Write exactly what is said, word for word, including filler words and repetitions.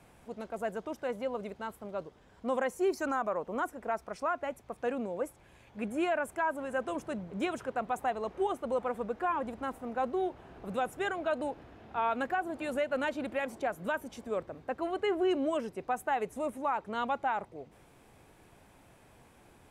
будут наказать за то, что я сделала в две тысячи девятнадцатом году. Но в России все наоборот. У нас как раз прошла, опять повторю, новость, где рассказывается о том, что девушка там поставила пост, это было про ФБК в две тысячи девятнадцатом году, в двадцать первом году. А наказывать ее за это начали прямо сейчас, в двадцать четвёртом. Так вот и вы можете поставить свой флаг на аватарку